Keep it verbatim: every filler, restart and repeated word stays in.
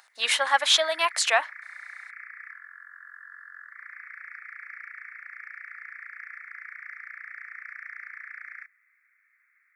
You shall have a shilling extra.